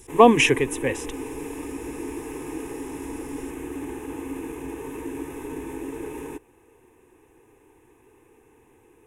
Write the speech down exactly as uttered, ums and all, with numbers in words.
Rum shook its fist.